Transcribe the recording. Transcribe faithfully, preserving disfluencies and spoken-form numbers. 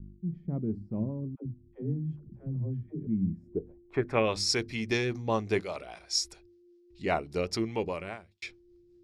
این شب سال عشق تنها شعریست که تا سپیده ماندگار است. یلداتون مبارک.